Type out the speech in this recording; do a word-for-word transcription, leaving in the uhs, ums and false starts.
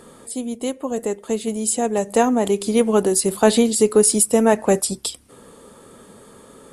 Cette activité pourrait être préjudiciable à terme à l'équilibre de ces fragiles écosystèmes aquatiques.